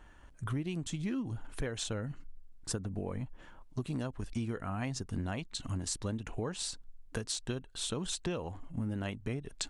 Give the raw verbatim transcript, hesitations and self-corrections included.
"Greeting to you, fair sir," said the boy, looking up with eager eyes at the knight on his splendid horse that stood so still when the knight bade it.